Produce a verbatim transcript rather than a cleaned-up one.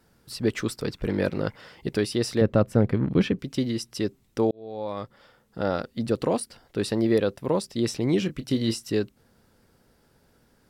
себя чувствовать примерно. И то есть если эта оценка выше пятидесяти, то э, идет рост, то есть они верят в рост. Если ниже пятидесяти,